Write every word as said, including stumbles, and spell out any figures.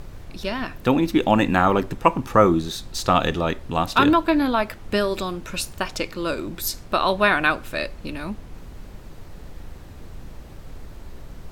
Yeah. Don't we need to be on it now? Like, the proper pros started, like, last year. I'm not going to, like, build on prosthetic lobes, but I'll wear an outfit, you know?